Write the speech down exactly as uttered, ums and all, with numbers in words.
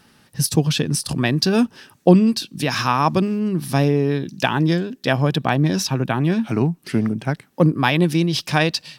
historische Instrumente. Und wir haben, weil Daniel, der heute bei mir ist, hallo Daniel. Hallo, schönen guten Tag. Und meine Wenigkeit,